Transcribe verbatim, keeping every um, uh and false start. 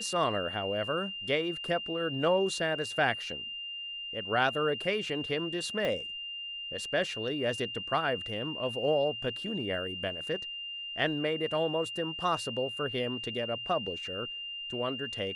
This honor, however, gave Kepler no satisfaction. It rather occasioned him dismay, especially as it deprived him of all pecuniary benefit and made it almost impossible for him to get a publisher to undertake